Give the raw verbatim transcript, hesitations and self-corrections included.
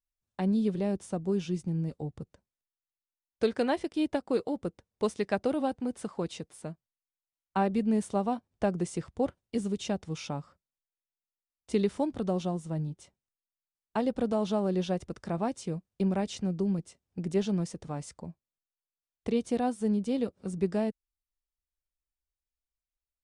Они являют собой жизненный опыт. Только нафиг ей такой опыт, после которого отмыться хочется. А обидные слова так до сих пор и звучат в ушах. Телефон продолжал звонить. Аля продолжала лежать под кроватью и мрачно думать, где же носит Ваську. Третий раз за неделю сбегает